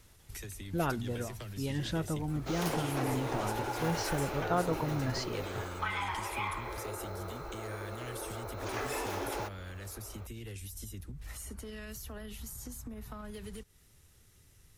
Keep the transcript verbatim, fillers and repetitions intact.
L'albero viene usato come pianta ornamentale, può essere potato come una siepe. La société, la justice et tout. C'était euh, sur la justice, mais enfin, il y avait des